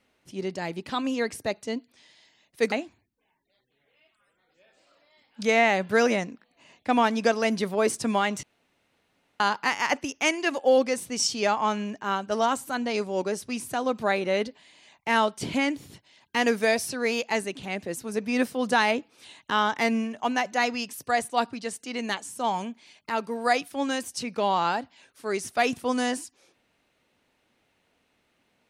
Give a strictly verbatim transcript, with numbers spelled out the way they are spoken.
with you today. If you come here expectant, for yeah, brilliant. Come on, you got to lend your voice to mine. Uh, at the end of August this year, on uh, the last Sunday of August, we celebrated our tenth anniversary as a campus. It was a beautiful day. Uh, and on that day, we expressed, like we just did in that song, our gratefulness to God for his faithfulness,